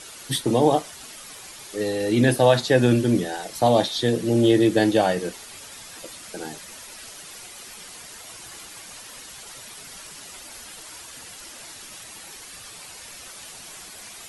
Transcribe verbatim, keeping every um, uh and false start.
Yapmıştım ama e, yine savaşçıya döndüm ya. Savaşçının yeri bence ayrı. Gerçekten ayrı.